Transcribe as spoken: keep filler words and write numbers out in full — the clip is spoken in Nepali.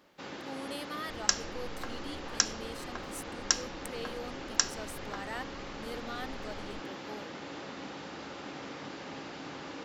पुणेमा रहेको थ्रिडी एनिमेसन स्टुडियो क्रेयोन पिक्चर्सद्वारा निर्माण गरिएको हो।